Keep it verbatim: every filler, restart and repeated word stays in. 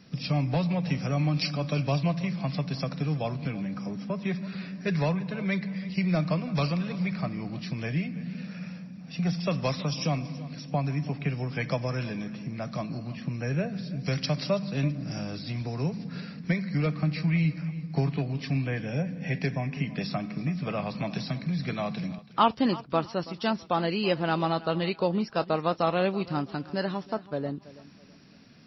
Շան բազմաթիվ հրաման չկատարել, բազմաթիվ հանցատեսակներով վարույթներ ունենք կառուցված եւ այդ վարույթները մենք հիմնականում բաժանել ենք մի քանի ուղղությունների, այսինքն սկսած բարձրաստիճան սպաներից, ովքեր որ ղեկավարել են այդ հիմնական ուղղությունները, վերջացած այն զինվորով, մենք յուրաքանչյուրի գործողությունները հետևանքի տեսանկյունից, վրահասման տեսանկյունից գնահատել ենք։ Արդեն իսկ բարձրաստիճան սպաների եւ հրամանատարների կողմից կատարված առերևույթ հանցանքները հաստատվել են։